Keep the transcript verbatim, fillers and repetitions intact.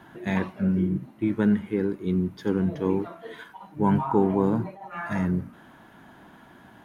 at Devon Hill in Toronto, Vancouver, and